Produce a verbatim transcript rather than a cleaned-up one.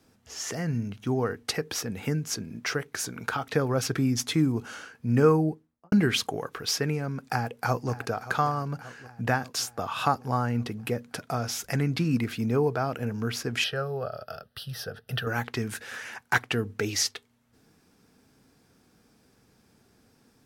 Send your tips and hints and tricks and cocktail recipes to no underscore proscenium at outlook dot com. That's the hotline to get to us. And indeed, if you know about an immersive show, a piece of interactive actor-based